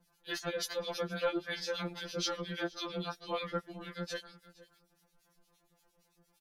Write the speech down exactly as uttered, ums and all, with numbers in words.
Este Estado Federal es el antecesor directo de la actual República Checa.